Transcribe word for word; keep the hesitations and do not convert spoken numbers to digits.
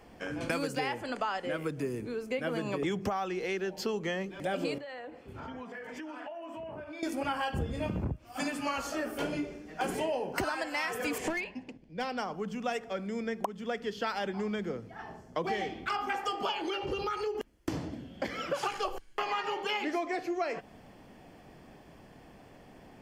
Never we was did. laughing about it. Never did. We was giggling. Did. You probably ate it too, gang. Never. He did. She was, she was always on her knees when I had to, you know, finish my shit, feel me? That's all. Cause I'm a nasty freak. Nah, nah. Would you like a new nigga? Would you like your shot at a new nigga? Yes. Okay. Wait, I'll press the button with, with my new bitch. What the f*** with my new bitch? We gonna get you right.